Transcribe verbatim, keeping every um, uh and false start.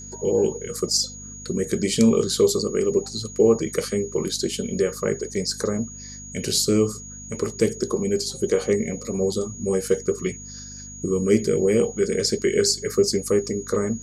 all efforts to make additional resources available to support the Ikageng Police Station in their fight against crime and to serve and protect the communities of Ikageng and Promosa more effectively. We were made aware that the S A P S efforts in fighting crime